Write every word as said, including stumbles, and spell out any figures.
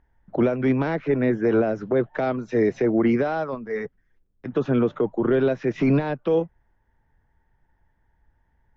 circulando imágenes de las webcams de seguridad, donde momentos en los que ocurrió el asesinato.